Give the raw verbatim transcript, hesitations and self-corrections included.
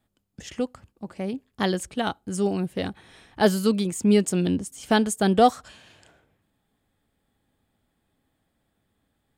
Schluck, okay, alles klar, so ungefähr. Also so ging es mir zumindest. Ich fand es dann doch